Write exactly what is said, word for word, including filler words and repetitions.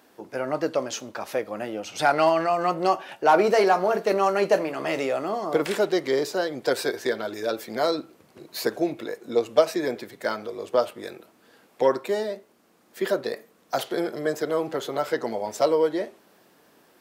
Pero no te tomes un café con ellos. O sea, no, no, no, no, la vida y la muerte no, no hay término medio, ¿no? Pero fíjate que esa interseccionalidad al final se cumple. Los vas identificando, los vas viendo. ¿Por qué? Fíjate, has mencionado un personaje como Gonzalo Boyer,